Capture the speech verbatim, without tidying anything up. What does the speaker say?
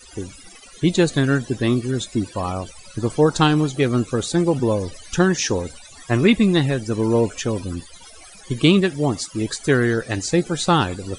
He just entered the dangerous defile, and before time was given for a single blow, turned short, and leaping the heads of a row of children, he gained at once the exterior and safer side of the